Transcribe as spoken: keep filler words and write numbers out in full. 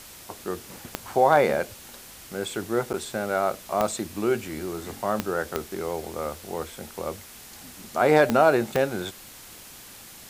After quiet, Mister Griffith sent out Ossie Blugey, who was the farm director at the old uh, Washington Club. I had not intended